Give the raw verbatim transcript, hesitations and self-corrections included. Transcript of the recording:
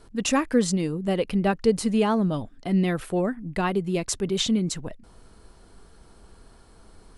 The trackers knew that it conducted to the Alamo and therefore guided the expedition into it.